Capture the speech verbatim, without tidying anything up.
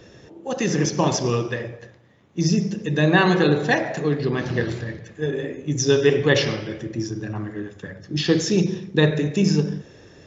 What is responsible for that? Is it a dynamical effect or a geometrical effect? Uh, it's a very questionable that it is a dynamical effect. We shall see that it is